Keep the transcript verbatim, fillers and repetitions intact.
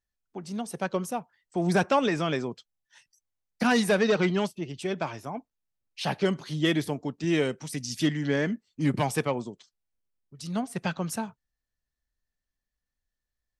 Paul dit non, ce n'est pas comme ça. Il faut vous attendre les uns les autres. Quand ils avaient des réunions spirituelles, par exemple, chacun priait de son côté pour s'édifier lui-même. Il ne pensait pas aux autres. Paul dit non, ce n'est pas comme ça.